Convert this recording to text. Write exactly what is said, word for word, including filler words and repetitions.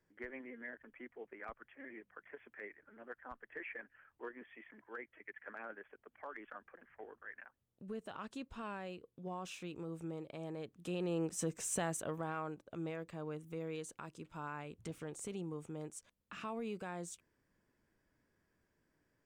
giving the American people the opportunity to participate in another competition, we're going to see some great tickets come out of this that the parties aren't putting forward right now. With the Occupy Wall Street movement and it gaining success around America with various Occupy different city movements, how are you guys